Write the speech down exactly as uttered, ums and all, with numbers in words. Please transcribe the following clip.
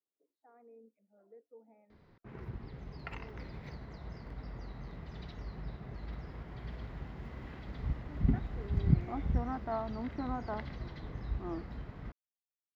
shining in her little hands. 어, 시원하다. 너무 시원하다. 어.